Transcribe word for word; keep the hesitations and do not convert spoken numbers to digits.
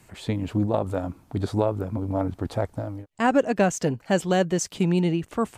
Our seniors, we love them. We just love them. We wanted to protect them. Abbott Augustine has led this community for